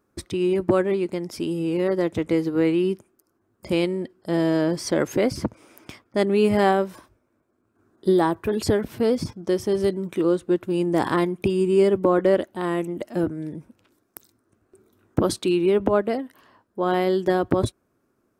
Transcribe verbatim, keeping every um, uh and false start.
posterior border, you can see here that it is very thin uh, surface. Then we have lateral surface. This is enclosed between the anterior border and um, posterior border, while the post